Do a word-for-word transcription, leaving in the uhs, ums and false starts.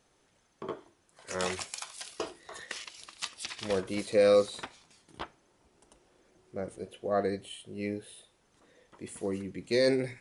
Um, more details about its wattage use before you begin.